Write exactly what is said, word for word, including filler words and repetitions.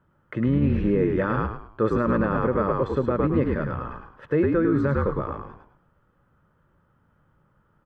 Kníh je ja, to znamená prvá osoba vynechaná. V tejto ju zachovám.